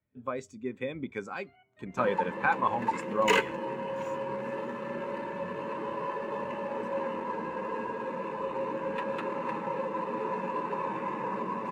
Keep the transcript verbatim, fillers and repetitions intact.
advice to give him, because I can tell you that if Pat Mahomes is throwing it,